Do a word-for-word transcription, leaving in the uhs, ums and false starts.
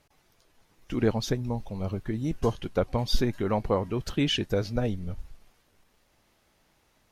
Tous les renseignements qu'on a recueillis portent à penser que l'empereur d'Autriche est à Znaïm.